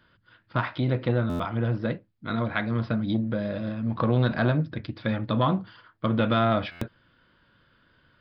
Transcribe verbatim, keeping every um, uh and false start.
فاحكي لك كده انا بعملها ازاي. انا اول حاجه مثلا بجيب آه، مكرونه القلم، انت اكيد فاهم طبعا. ببدا بقى